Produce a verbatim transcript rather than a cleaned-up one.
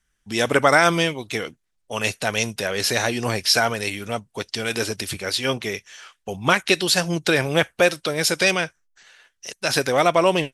Voy a prepararme porque honestamente a veces hay unos exámenes y unas cuestiones de certificación que por más que tú seas un, tre- un experto en ese tema, esta, se te va la paloma